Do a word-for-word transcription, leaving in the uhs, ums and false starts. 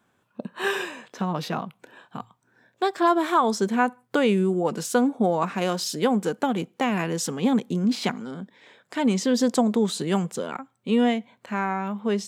超好笑。好，那 Clubhouse 它对于我的生活还有使用者到底带来了什么样的影响呢？看你是不是重度使用者啊，因为它会